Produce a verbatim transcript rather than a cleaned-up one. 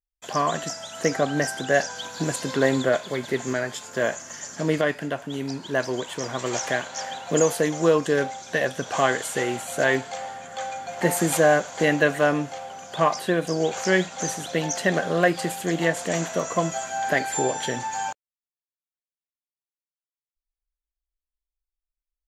part. I just think I've missed a bit, missed a bloom, but we did manage to do it. And we've opened up a new level which we'll have a look at. We'll also will do a bit of the Pirate Seas. So this is uh, the end of um, part two of the walkthrough. This has been Tim at latest three D S games dot com. Thanks for watching.